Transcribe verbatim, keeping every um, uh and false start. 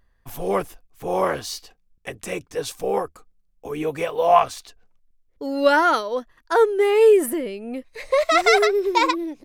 Fourth forest, and take this fork, or you'll get lost. Wow, amazing!